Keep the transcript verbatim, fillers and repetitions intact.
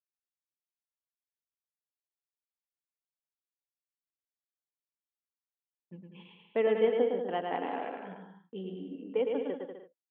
Ujú. Pero de eso se trata, la verdad. Y de eso se